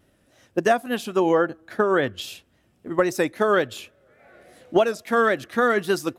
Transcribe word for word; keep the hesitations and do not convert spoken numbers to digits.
The definition of the word courage. Everybody say courage. What is courage? Courage is the